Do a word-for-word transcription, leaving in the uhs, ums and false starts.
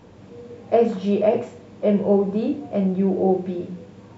S G X M O D and U O B